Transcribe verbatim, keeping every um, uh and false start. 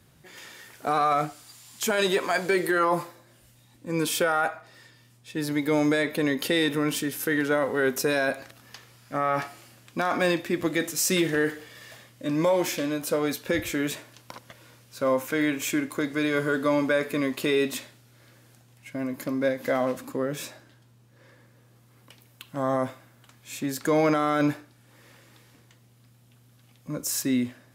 Uh, trying to get my big girl in the shot. She's gonna be going back in her cage when she figures out where it's at. Uh, not many people get to see her in motion. It's always pictures. So I figured to shoot a quick video of her going back in her cage. Trying to come back out, of course. Uh, she's going on, let's see,